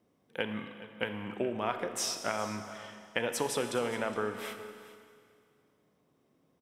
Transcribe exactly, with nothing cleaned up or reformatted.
in, in all markets, um, and it's also doing a number of